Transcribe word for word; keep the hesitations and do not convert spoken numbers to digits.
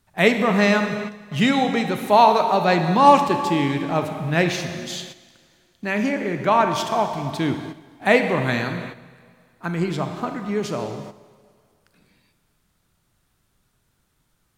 Abraham, you will be the father of a multitude of nations. Now here God is talking to Abraham. I mean, he's one hundred years old.